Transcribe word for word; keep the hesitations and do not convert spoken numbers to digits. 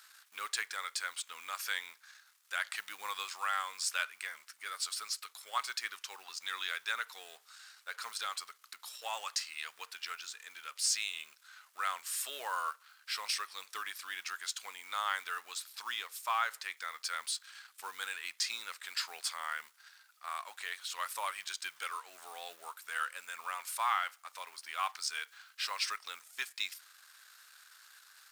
No takedown attempts, no nothing. That could be one of those rounds that, again, so since the quantitative total is nearly identical, that comes down to the, the quality of what the judges ended up seeing. Round four, Sean Strickland thirty-three to Dricus twenty-nine. There was three of five takedown attempts for a minute eighteen of control time. Uh, okay, so I thought he just did better overall work there. And then round five, I thought it was the opposite. Sean Strickland fifty.